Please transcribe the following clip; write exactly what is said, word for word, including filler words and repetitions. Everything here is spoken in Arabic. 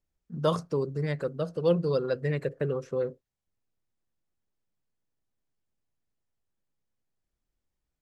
ضغط، والدنيا كانت ضغط برضو ولا الدنيا كانت حلوة شوية؟